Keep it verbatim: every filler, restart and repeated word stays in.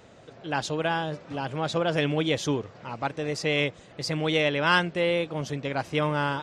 las obras, las nuevas obras del Muelle Sur, aparte de ese, ese muelle de Levante, con su integración a,